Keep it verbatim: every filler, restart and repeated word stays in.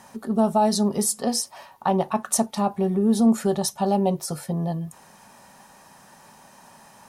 Rücküberweisung ist es, eine akzeptable Lösung für das Parlament zu finden.